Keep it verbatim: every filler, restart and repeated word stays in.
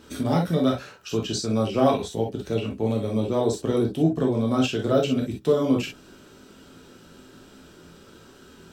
naknada, što će se nažalost, opet kažem ponavljam, nažalost preliti upravo na naše građane i to je ono